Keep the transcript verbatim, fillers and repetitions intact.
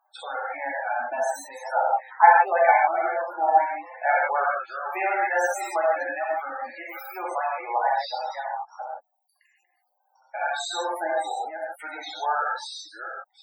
sort of uh, messing things up. I feel like I'm underperforming at work. Failure doesn't seem like a number. It feels like a life shutdown. I'm so thankful for these words.